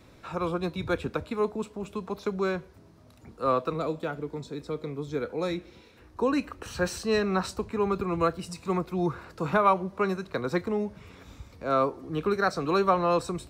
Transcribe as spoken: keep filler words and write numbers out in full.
Rozhodně té péče taky velkou spoustu potřebuje. Tenhle auták dokonce i celkem dost žere olej. Kolik přesně na sto kilometrů nebo na tisíc kilometrů, to já vám úplně teďka neřeknu. Několikrát jsem dolejval, nalil jsem